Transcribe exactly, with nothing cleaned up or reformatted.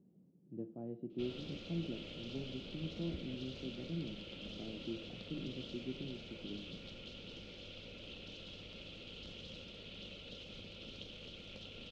The fire situation is complex, and both the Singapore and Malaysia government authorities are still investigating the situation.